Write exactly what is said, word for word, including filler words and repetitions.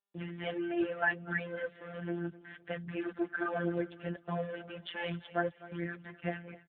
In every life brings a and beautiful color which can only be changed by fear to carry.